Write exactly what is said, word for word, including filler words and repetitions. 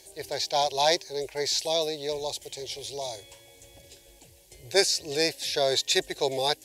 If they start late and increase slowly, yield loss potential is low. This leaf shows typical mite